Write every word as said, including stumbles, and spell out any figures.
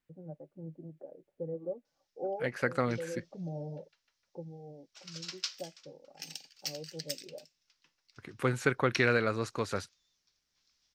es una reacción química de tu cerebro, o Exactamente, sí. como, como, como un vistazo a, a otra realidad. Okay, pueden ser cualquiera de las dos cosas.